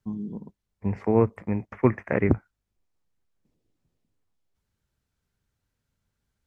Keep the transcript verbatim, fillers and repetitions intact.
من صوت من طفولتي تقريبا.